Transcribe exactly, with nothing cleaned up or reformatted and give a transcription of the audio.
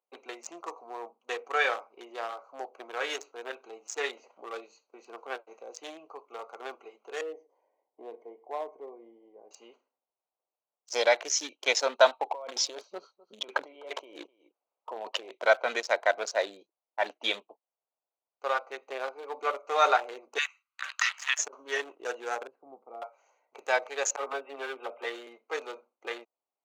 el Play cinco como de prueba y ya como primero ahí, después en el Play seis, como lo, lo hicieron con el G T A cinco, que lo sacaron en Play tres y en el Play cuatro y así. ¿Será que sí, que son tan poco avariciosos? Yo creía que como que tratan de sacarlos ahí al tiempo. Para que tengan que comprar toda la gente también y ayudarles como para que tengan que gastar más dinero en la Play, pues los Play